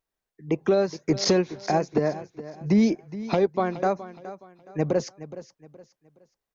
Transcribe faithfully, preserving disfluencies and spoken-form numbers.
declares itself as the the high point of Nebraska.